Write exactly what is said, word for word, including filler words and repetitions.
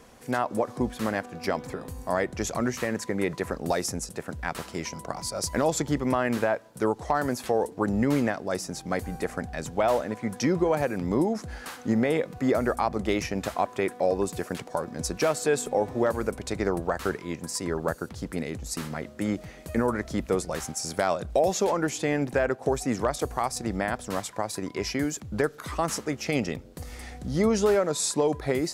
If not, what hoops I'm gonna have to jump through, all right? Just understand it's gonna be a different license, a different application process. And also keep in mind that the requirements for renewing that license might be different as well. And if you do go ahead and move, you may be under obligation to update all those different departments of justice or whoever the particular record agency or record keeping agency might be in order to keep those licenses valid. Also understand that, of course, these reciprocity maps and reciprocity issues, they're constantly changing. Usually on a slow pace,